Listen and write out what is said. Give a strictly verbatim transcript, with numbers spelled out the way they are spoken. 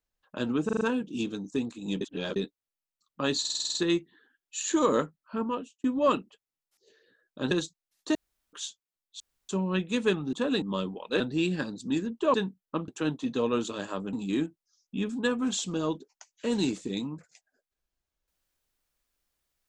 And without even thinking about it, I say, sure, how much do you want? And he says, ten bucks. So I give him the telling my wallet, and he hands me the dollar. I'm twenty dollars I have in you. You've never smelled anything